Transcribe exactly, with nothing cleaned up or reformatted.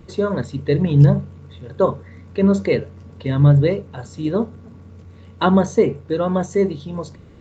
así termina, ¿cierto? ¿Qué nos queda? Que A más B ha sido A más C, pero A más C dijimos que